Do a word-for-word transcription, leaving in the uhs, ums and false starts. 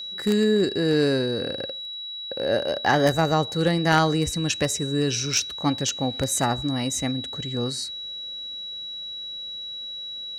que uh, a dada altura ainda há ali assim uma espécie de ajuste de contas com o passado, não é? Isso é muito curioso.